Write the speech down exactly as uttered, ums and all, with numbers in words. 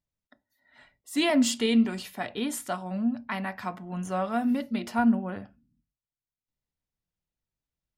Sie entstehen durch Veresterung einer Carbonsäure mit Methanol.